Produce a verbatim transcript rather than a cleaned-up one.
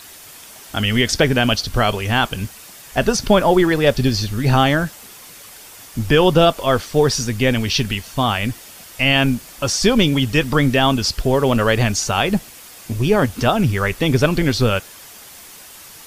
I mean, we expected that much to probably happen. At this point, all we really have to do is just rehire, build up our forces again, and we should be fine. And assuming we did bring down this portal on the right-hand side, we are done here, I think, because I don't think there's a...